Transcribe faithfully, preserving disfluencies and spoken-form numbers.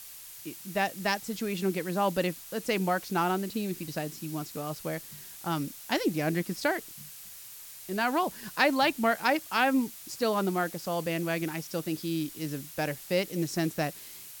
that that situation will get resolved. But if, let's say, Mark's not on the team, if he decides he wants to go elsewhere, um, I think DeAndre could start in that role. I like Mark. I, I'm still on the Marc Gasol bandwagon. I still think he is a better fit in the sense that